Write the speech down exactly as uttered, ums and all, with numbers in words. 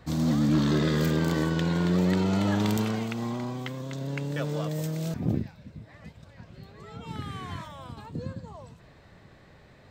Qué guapo.